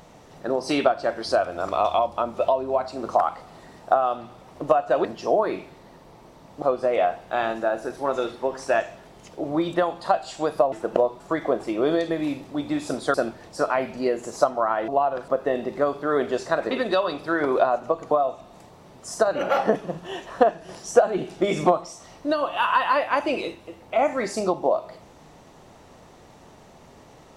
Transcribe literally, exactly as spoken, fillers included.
And we'll see about chapter seven. I'm, I'll, I'm, I'll be watching the clock. Um, but uh, we enjoy Hosea. And uh, so it's one of those books that we don't touch with the book frequency. We, maybe we do some some some ideas to summarize a lot of, but then to go through and just kind of, even going through uh, the book of, well, study. study these books. No, I, I, I think every single book